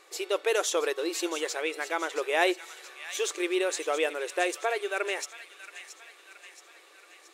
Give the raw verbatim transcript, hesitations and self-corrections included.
Pero sobre todísimo, ya sabéis, Nakamas, lo que hay. Suscribiros si todavía no lo estáis para ayudarme a...